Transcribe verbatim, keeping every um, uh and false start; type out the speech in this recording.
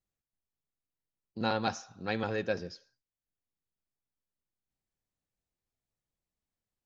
Nada más, no hay más detalles.